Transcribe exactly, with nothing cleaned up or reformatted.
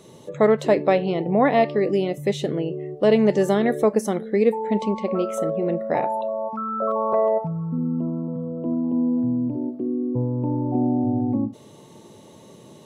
prototype by hand more accurately and efficiently, letting the designer focus on creative printing techniques and human craft.